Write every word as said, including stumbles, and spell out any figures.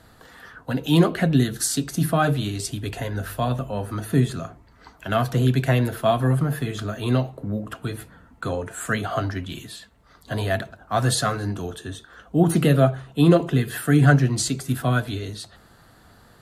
When Enoch had lived sixty-five years, he became the father of Methuselah. And after he became the father of Methuselah, Enoch walked with God three hundred years. And he had other sons and daughters. Altogether, Enoch lived three hundred sixty-five years